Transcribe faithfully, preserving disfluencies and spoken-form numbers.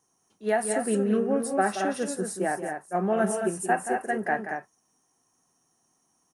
Hi ha sovint núvols baixos associats, però molt esquinçats i trencats.